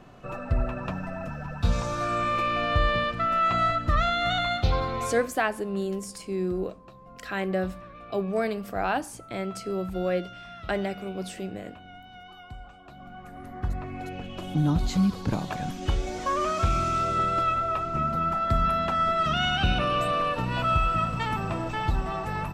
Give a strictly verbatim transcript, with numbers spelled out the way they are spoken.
Serves as a means to kind of a warning for us and to avoid inequitable treatment. Noćni program.